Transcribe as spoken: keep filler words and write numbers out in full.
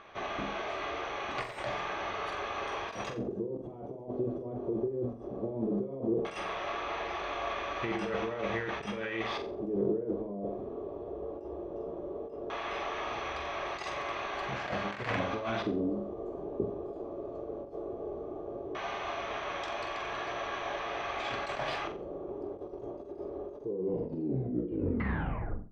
Take the blow pipe off just like we did on the goblet. Heat it up right here at the base. Get it red hot. I'll put my glasses on.